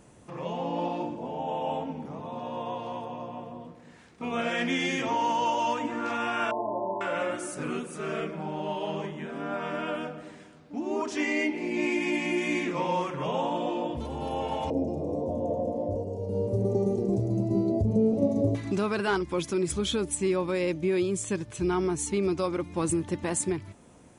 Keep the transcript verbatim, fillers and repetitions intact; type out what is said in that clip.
Pleni oje, srce moje, učini Dobar dan, poštovani slušalci. Ovo je bio insert nama svima dobro poznate pesme.